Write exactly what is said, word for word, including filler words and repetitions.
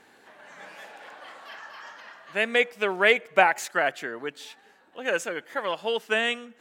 They make the rake back scratcher, which, look at this, I could cover the whole thing.